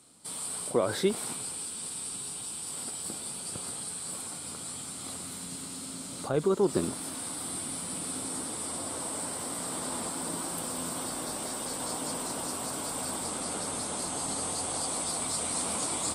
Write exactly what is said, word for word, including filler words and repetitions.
これ足？パイプが通ってんの？